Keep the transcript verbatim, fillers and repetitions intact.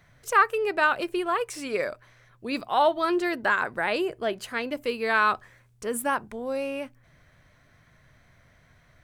talking about if he likes you. We've all wondered that, right? Like trying to figure out, does that boy